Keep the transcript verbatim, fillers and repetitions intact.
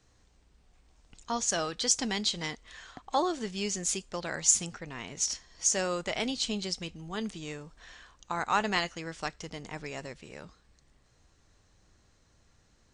Also, just to mention it, all of the views in SeqBuilder are synchronized, so that any changes made in one view are automatically reflected in every other view.